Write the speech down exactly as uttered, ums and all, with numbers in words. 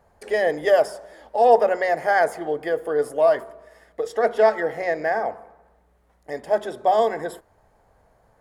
Skin, yes, all that a man has he will give for his life. But stretch out your hand now and touch his bone and his